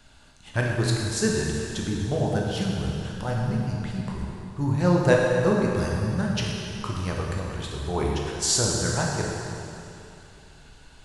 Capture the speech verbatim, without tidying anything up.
and was considered to be more than human by many people, who held that only by magic could he have accomplished a voyage so miraculous.